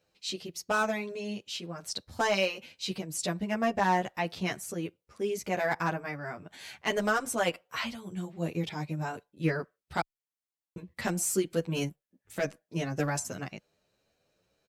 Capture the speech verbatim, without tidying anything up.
She keeps bothering me. She wants to play. She comes jumping on my bed. I can't sleep. Please get her out of my room. And the mom's like, I don't know what you're talking about. You're probably come sleep with me for, you know, the rest of the night.